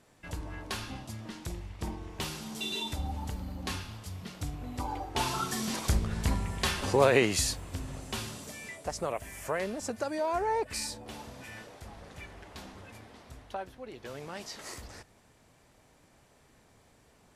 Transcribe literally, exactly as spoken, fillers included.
Please. That's not a friend, that's a W R X. Tobes, what are you doing, mate?